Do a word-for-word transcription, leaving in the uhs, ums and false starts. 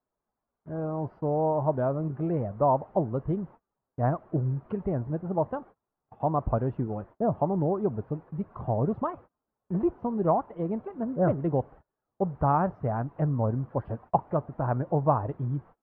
Og så hadde jeg den glede av alle ting. Jeg er onkel til en som heter Sebastian. Han er par og tjue år. Han har nå jobbet som vikar hos meg. Litt sånn rart egentlig, men ja. Veldig godt. Og der ser jeg en enorm forskjell. Akkurat dette her med å være i